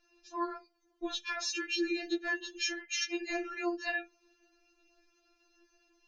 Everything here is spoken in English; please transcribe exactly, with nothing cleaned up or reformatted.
Zora was pastor to the Independent Church in Henry, Ontario.